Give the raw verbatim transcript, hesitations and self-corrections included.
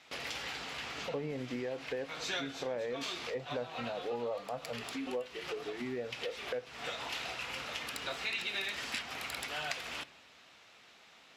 Hoy en día, Beth Israel es la sinagoga más antigua que sobrevive en su aspecto.